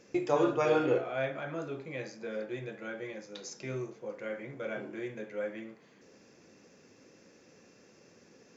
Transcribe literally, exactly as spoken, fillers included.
the, the, I'm I'm not looking as the doing the driving as a skill for driving, but I'm doing the driving